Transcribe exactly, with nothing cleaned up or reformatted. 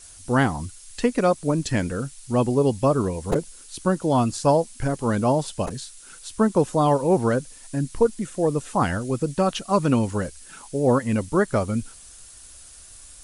Brown. Take it up when tender, rub a little butter over it, sprinkle on salt, pepper, and allspice, sprinkle flour over it, and put before the fire with a Dutch oven over it, or in a brick oven